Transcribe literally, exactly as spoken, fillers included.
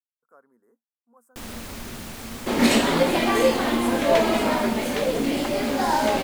कर्मीले मसँग